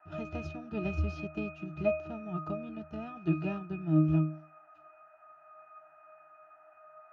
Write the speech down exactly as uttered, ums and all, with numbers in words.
Prestation de la société est une plateforme communautaire de garde meubles.